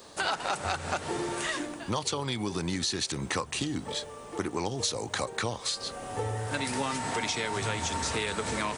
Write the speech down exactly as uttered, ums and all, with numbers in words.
Not only will the new system cut queues, but it will also cut costs. Having one British Airways agent here looking after